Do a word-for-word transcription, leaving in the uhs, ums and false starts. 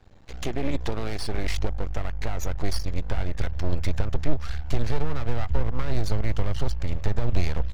Che delitto non essere riusciti a portare a casa questi vitali tre punti, tanto più che il Verona aveva ormai esaurito la sua spinta ed Audero